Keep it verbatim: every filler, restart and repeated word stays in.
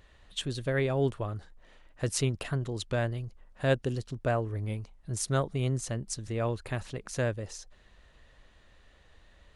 which was a very old one, had seen candles burning, heard the little bell ringing, and smelt the incense of the old Catholic service.